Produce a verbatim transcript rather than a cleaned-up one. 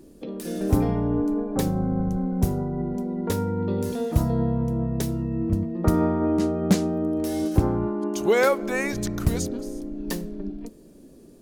Twelve days to Christmas,